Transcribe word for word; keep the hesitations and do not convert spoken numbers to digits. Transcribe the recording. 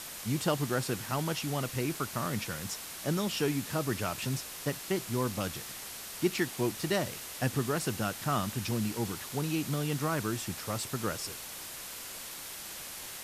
You tell Progressive how much you want to pay for car insurance, and they'll show you coverage options that fit your budget. Get your quote today at Progressive dot com to join the over twenty-eight million drivers who trust Progressive.